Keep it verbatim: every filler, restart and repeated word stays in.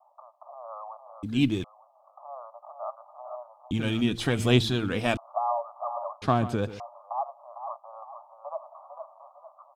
you needed. You know, you need a translation, or they had trying to